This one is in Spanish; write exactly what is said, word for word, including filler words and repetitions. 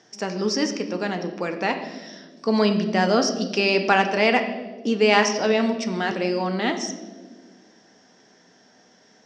Estas luces que tocan a tu puerta como invitados y que para traer ideas todavía mucho más fregonas